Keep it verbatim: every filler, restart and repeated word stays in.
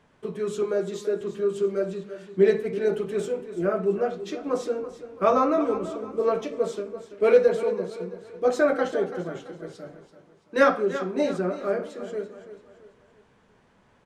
tutuyorsun mecliste, tutuyorsun meclis milletvekiline tutuyorsun. Ya bunlar çıkmasın. Hala anlamıyor musun? Bunlar çıkmasın. Böyle ders olmasın. Baksana kaç tane kitap açtık vesaire. Ne yapıyorsun? Ne izah? Hepsini söyle.